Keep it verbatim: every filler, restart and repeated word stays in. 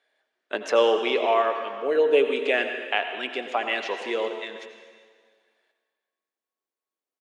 until we are Memorial Day weekend at Lincoln Financial Field in